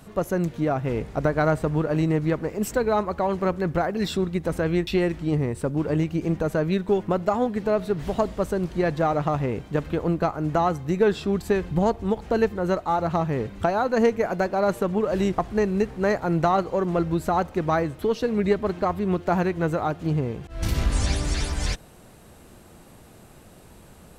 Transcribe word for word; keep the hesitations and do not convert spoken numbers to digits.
पसंद किया है। अदाकारा सबूर अली ने भी अपने इंस्टाग्राम अकाउंट पर अपने ब्राइडल शूट की तस्वीर शेयर की हैं। सबूर अली की इन तस्वीर को मद्दाहों की तरफ से बहुत पसंद किया जा रहा है, जबकि उनका अंदाज दीगर शूट से बहुत मुख्तलिफ नजर आ रहा है। ख्याल रहे कि अदाकारा सबूर अली अपने नित नए अंदाज और मलबूसात के बायस सोशल मीडिया पर काफी मुतहरिक नजर आती हैं।